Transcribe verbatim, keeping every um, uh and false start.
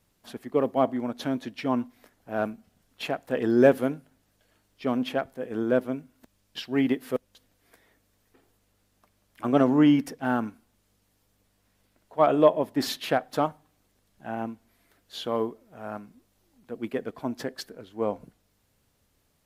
So if you've got a Bible, you want to turn to John um, chapter eleven. John chapter eleven. Just read it first. I'm going to read um, quite a lot of this chapter, um, so um, that we get the context as well.